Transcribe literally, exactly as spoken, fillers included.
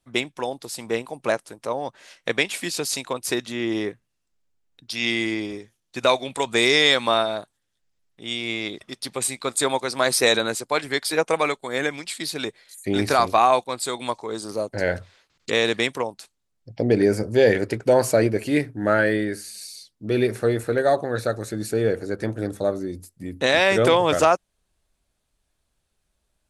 bem pronto, assim, bem completo. Então, é bem difícil, assim, acontecer de, de, de dar algum problema e, e, tipo assim, acontecer uma coisa mais séria, né? Você pode ver que você já trabalhou com ele, é muito difícil ele, ele Sim, sim. travar ou acontecer alguma coisa, exato. É. É, ele é bem pronto. Então, beleza. Velho, vou ter que dar uma saída aqui, mas. Beleza. Foi, foi legal conversar com você disso aí, velho. Fazia tempo que a gente não falava de, de, de É, trampo, então, cara. exato.